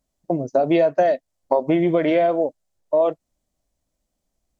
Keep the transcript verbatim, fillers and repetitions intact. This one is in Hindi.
तो मजा भी आता है, हॉबी भी बढ़िया है वो। और